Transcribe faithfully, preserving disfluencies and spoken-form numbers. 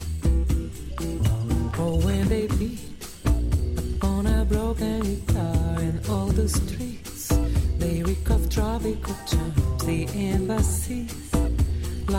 Oh, when they beat upon a broken guitar in all the streets, they reek of tropical charms, the embassies